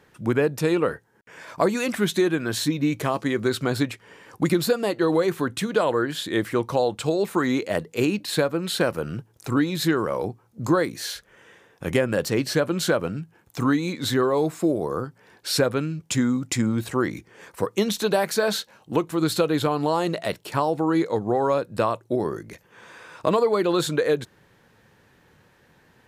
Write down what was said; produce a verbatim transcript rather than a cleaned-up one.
with Ed Taylor. Are you interested in a C D copy of this message? We can send that your way for two dollars if you'll call toll-free at eight seven seven, three zero, GRACE. Again, that's eight seven seven, three zero four, seven two two three. For instant access, look for the studies online at calvary aurora dot org. Another way to listen to Ed